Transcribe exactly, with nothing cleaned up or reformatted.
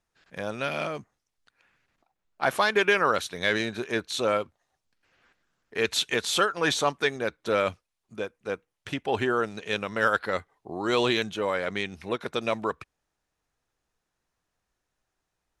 And uh, I find it interesting. I mean, it's uh, it's it's certainly something that uh, that that people here in in America really enjoy. I mean, look at the number of